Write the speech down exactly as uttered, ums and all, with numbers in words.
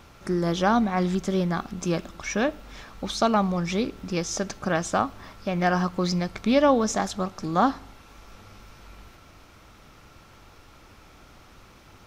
الثلاجة مع الفيترينا ديال قشوع والصالامونجي ديال ست كراسة، يعني راها كوزينة كبيرة وواسعة تبارك الله.